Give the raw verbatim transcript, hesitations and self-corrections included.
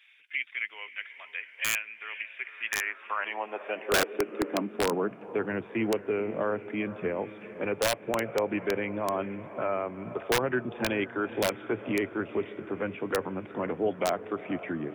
Feed's going to go out next Monday, and there will be sixty days for anyone that's interested to come forward. They're going to see what the R F P entails, and at that point they'll be bidding on um, the four hundred ten acres less fifty acres which the provincial government's going to hold back for future use.